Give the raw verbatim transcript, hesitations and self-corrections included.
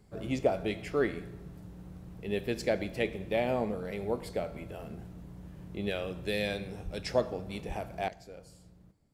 He's got a big tree, and if it's got to be taken down or any work's got to be done, you know, then a truck will need to have access